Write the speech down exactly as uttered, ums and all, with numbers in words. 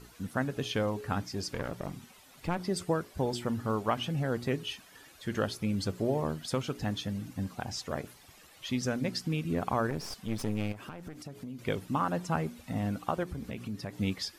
and friend of the show, Katya Zvereva. Katya's work pulls from her Russian heritage to address themes of war, social tension, and class strife. She's a mixed media artist using a hybrid technique of monotype and other printmaking techniques